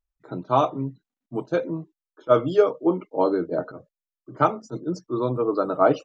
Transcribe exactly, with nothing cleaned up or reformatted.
Kantaten, Motetten, Klavier- und Orgelwerke. Bekannt sind insbesondere seine reichen